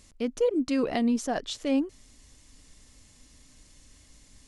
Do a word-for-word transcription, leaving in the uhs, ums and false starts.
It didn't do any such thing.